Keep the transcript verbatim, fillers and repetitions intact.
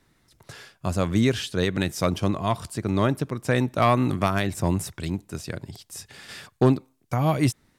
Also wir streben jetzt dann schon achtzig und neunzig Prozent an, weil sonst bringt das ja nichts. Und da ist